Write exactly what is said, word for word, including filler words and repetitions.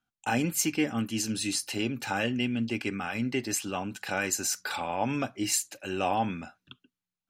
Einzige an diesem System teilnehmende Gemeinde des Landkreises Cham ist Lam.